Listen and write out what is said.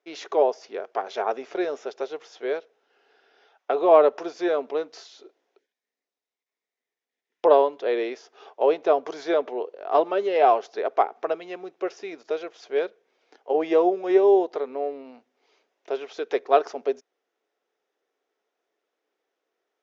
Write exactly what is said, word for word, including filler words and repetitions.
e Escócia, pá, já há diferenças, estás a perceber? Agora, por exemplo, entre... Pronto, era isso. Ou então, por exemplo, Alemanha e Áustria, pá, para mim é muito parecido, estás a perceber? Ou ia um ou ia outra, não... Estás a perceber? É claro que são países